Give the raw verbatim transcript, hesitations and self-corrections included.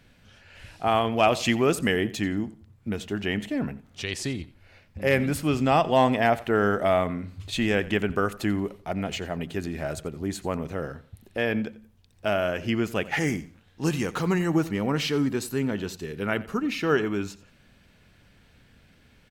Um, while she was married to Mister James Cameron. J C. And this was not long after um, she had given birth to, I'm not sure how many kids he has, but at least one with her. And uh, he was like, hey, Lydia, come in here with me. I want to show you this thing I just did. And I'm pretty sure it was